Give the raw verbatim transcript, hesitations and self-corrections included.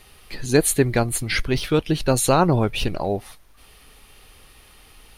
setzt dem Ganzen sprichwörtlich das Sahnehäubchen auf.